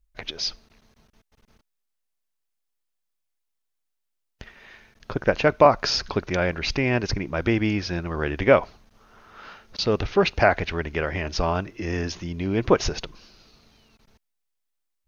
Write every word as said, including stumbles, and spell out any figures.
packages. Click that checkbox, click the I understand, it's going to eat my babies, and we're ready to go. So the first package we're going to get our hands on is the new input system.